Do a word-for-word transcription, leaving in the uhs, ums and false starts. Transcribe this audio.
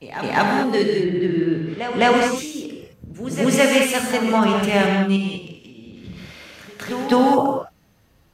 Et avant de, de, de là, là aussi, vous avez, vous avez certainement été amené très tôt